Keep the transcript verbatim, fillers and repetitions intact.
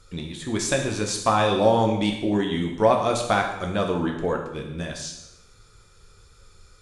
who was sent as a spy long before you, brought us back another report than this.